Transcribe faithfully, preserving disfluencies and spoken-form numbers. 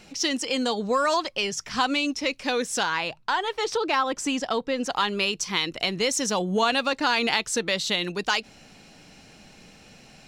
in the world is coming to COSI. Unofficial Galaxies opens on May tenth, and this is a one-of-a-kind exhibition with like